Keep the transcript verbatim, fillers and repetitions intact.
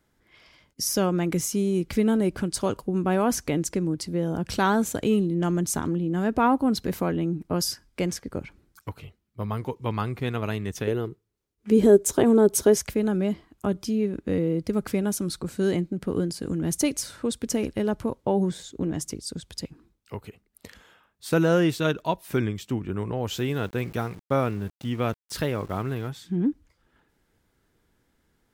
Så man kan sige, at kvinderne i kontrolgruppen var jo også ganske motiverede og klarede sig egentlig, når man sammenligner med baggrundsbefolkningen, også ganske godt. Okay. Hvor mange, hvor mange kvinder var der egentlig tale om? Vi havde tre hundrede og tres kvinder med, og de, øh, det var kvinder, som skulle føde enten på Odense Universitetshospital eller på Aarhus Universitetshospital. Okay. Så lavede I så et opfølgningsstudie nogle år senere, dengang børnene de var tre år gamle, ikke også? Mm.